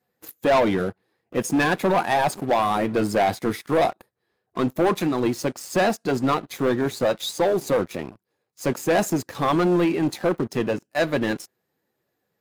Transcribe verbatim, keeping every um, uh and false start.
failure, it's natural to ask why disaster struck. Unfortunately, success does not trigger such soul-searching. Success is commonly interpreted as evidence